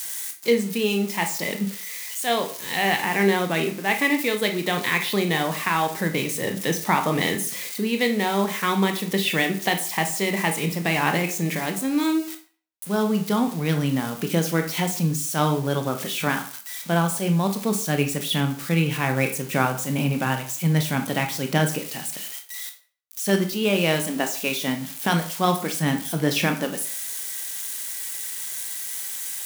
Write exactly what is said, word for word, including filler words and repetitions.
is being tested. So uh, I don't know about you, but that kind of feels like we don't actually know how pervasive this problem is. Do we even know how much of the shrimp that's tested has antibiotics and drugs in them? Well, we don't really know because we're testing so little of the shrimp. But I'll say multiple studies have shown pretty high rates of drugs and antibiotics in the shrimp that actually does get tested. So the G A O's investigation found that twelve percent of the shrimp that was